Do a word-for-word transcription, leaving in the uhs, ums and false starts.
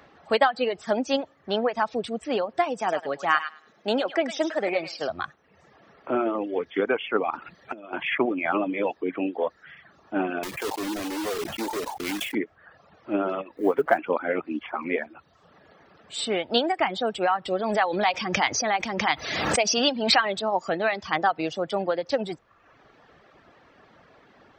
回到这个曾经您为他付出自由代价的国家，您有更深刻的认识了吗？嗯、呃，我觉得是吧。呃，十五年了没有回中国，嗯、呃，这回呢能够有机会回去，呃，我的感受还是很强烈的。是，您的感受主要着重在，我们来看看，先来看看，在习近平上任之后，很多人谈到，比如说中国的政治